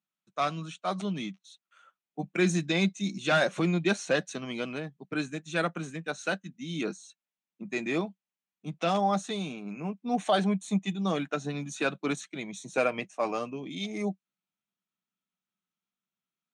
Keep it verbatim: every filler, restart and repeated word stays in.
está nos Estados Unidos. O presidente já foi no dia sete, se eu não me engano, né? O presidente já era presidente há sete dias, entendeu? Então, assim, não, não faz muito sentido, não. Ele está sendo indiciado por esse crime, sinceramente falando. E o